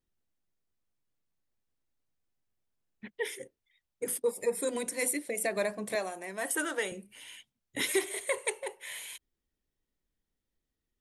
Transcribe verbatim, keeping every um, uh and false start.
Eu fui, eu fui muito recifense agora contra ela, né? Mas tudo bem.